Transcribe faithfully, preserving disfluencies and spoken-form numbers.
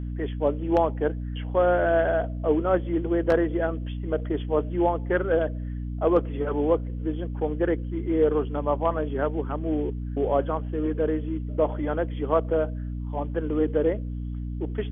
پێشوازی وان کرد ئەو ناژی لێ دەرێژی ئەم پشتیمە پێشوازی وان کرد ئەوەکیژی هەبوو وەک دەژن کۆنگرێکی ڕۆژنامەوانەژی هەبوو هەموو ئاجانسێ وێ دەرێژی داخویانەکژی هاتە خواندن لێ دەرێ و پشت